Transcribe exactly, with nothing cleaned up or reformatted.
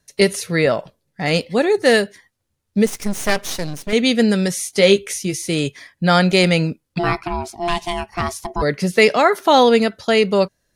it's real, right? What are the misconceptions, maybe even the mistakes you see non-gaming marketers making across the board? Because they are following a playbook